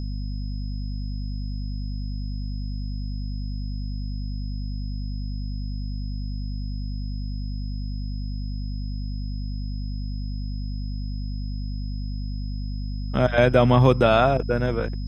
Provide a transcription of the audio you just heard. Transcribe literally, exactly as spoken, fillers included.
É, dá uma rodada, né, velho?